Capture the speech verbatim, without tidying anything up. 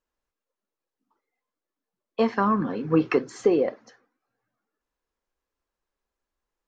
If only we could see it.